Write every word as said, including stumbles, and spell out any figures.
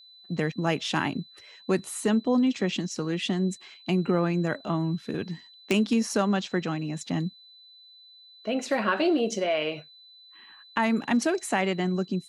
their light shine with simple nutrition solutions and growing their own food. Thank you so much for joining us, Jen. Thanks for having me today. I'm I'm so excited and looking